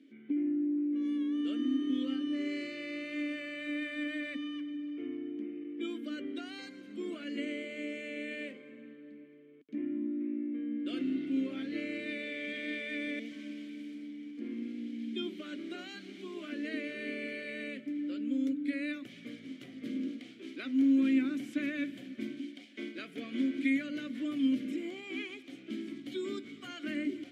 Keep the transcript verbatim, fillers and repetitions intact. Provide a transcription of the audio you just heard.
L'amour y a sève, la voix mon cœur, la voix mon tête, tout pareil.